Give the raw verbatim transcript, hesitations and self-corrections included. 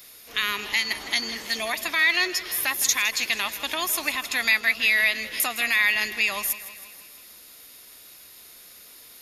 Um, and in the north of Ireland, that's tragic enough, but also we have to remember here in Southern Ireland we also